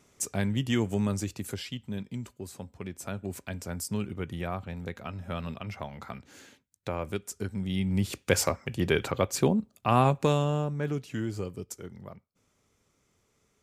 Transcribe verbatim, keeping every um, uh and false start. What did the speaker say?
ein Video, wo man sich die verschiedenen Intros vom Polizeiruf eins eins null über die Jahre hinweg anhören und anschauen kann. Da wird es irgendwie nicht besser mit jeder Iteration, aber melodiöser wird es irgendwann.